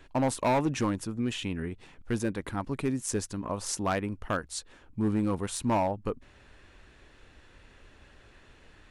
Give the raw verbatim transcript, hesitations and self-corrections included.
Almost all the joints of the machinery present a complicated system of sliding parts, moving over small but